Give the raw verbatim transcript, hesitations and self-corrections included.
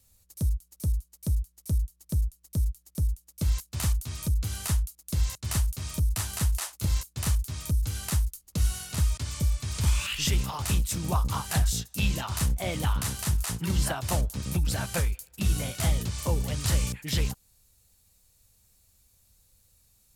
G A I two A A S, il a, elle a, nous avons, nous avez, il est, elle, O N G, G